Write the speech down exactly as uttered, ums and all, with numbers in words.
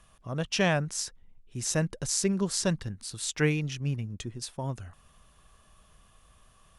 On a chance, he sent a single sentence of strange meaning to his father.